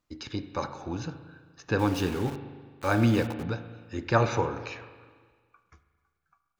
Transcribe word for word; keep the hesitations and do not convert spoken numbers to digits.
écrite par Cruz, Steve Angello, Rami Yacoub et Carl Falk.